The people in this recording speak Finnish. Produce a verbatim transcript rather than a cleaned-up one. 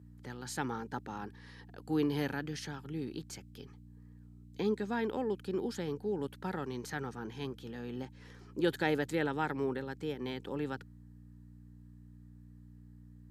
ajattella samaan tapaan kuin herra de Charlie itsekin. Enkö vain ollutkin usein kuullut paronin sanovan henkilöille, jotka eivät vielä varmuudella tienneet, olivat